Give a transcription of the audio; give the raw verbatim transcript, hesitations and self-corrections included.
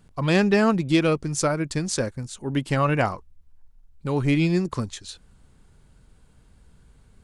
A man down to get up inside of ten seconds or be counted out. No hitting in the clinches.